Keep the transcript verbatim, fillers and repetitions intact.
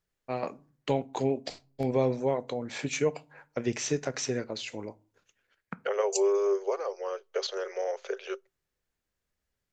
Ah, donc, on, on va voir dans le futur avec cette accélération-là. Alors euh, voilà, moi personnellement, en fait, je